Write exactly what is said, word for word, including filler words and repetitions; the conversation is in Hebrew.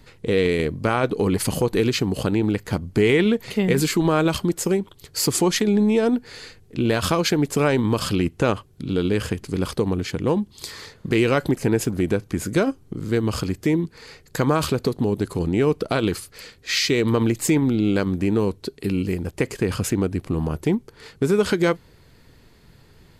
בעד, או לפחות אלה שמוכנים לקבל כן. איזשהו מהלך מצרי. סופו של עניין, לאחר שמצרים מחליטה ללכת ולחתום על השלום, בעיראק מתכנסת ועידת פסגה, ומחליטים כמה החלטות מאוד עקרוניות. א', שממליצים למדינות לנתק את היחסים הדיפלומטיים, וזה דרך אגב,